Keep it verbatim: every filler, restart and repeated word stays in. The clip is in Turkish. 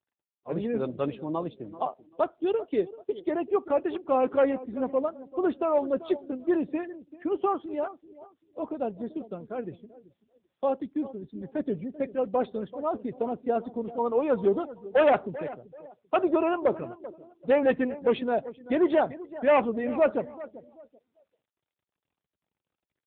Al işte, danışmanı al işte. Aa, bak diyorum ki hiç gerek yok kardeşim K H K yetkisine falan. Kılıçdaroğlu'na çıksın birisi şunu sorsun ya. O kadar cesursan kardeşim. Fatih Gürsoy isimli FETÖ'cüyü tekrar baş danışman al ki sana siyasi konuşmalarına o yazıyordu. O yazsın tekrar. Hadi görelim bakalım. Devletin başına geleceğim. Bir haftada imza atacağım.